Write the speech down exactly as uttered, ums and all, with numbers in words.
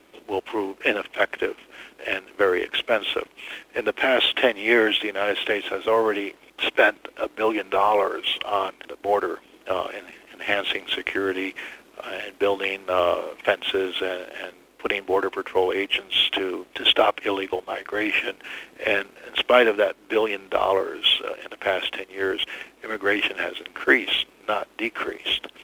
will prove ineffective and very expensive. In the past ten years, the United States has already spent a billion dollars on the border uh, in enhancing security uh, and building uh, fences and, and putting Border Patrol agents to, to stop illegal migration. And in spite of that billion dollars uh, in the past ten years, immigration has increased, not decreased.